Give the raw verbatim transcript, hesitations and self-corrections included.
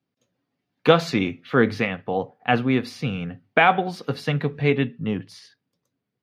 Gussie, for example, as we have seen, babbles of syncopated neuts.